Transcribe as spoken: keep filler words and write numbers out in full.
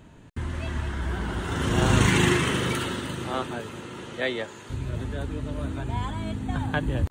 हाँ हाँ या या. Hati-hati.